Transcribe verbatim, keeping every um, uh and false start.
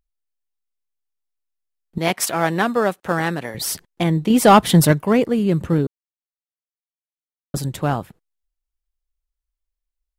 Next are a number of parameters, and these options are greatly improved in two thousand twelve.